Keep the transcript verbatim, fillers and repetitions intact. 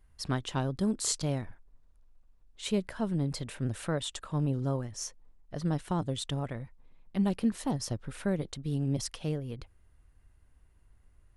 "My child, don't stare." She had covenanted from the first to call me Lois, as my father's daughter, and I confess I preferred it to being Miss Caleid.